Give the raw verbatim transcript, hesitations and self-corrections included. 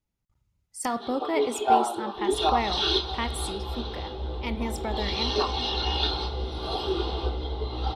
Salpoca is based on Pasquale "Patsy" Fuca and his brother Anton.